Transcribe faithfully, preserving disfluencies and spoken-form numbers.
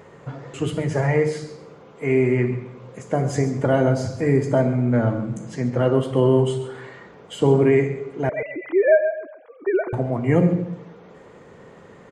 Sus mensajes eh, están, centradas, eh, están um, centrados todos sobre la comunión